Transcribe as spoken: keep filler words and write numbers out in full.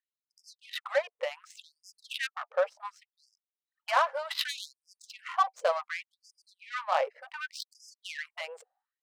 such great things to share our personal secrets. Yahoo shows to help celebrate your life, who do extraordinary things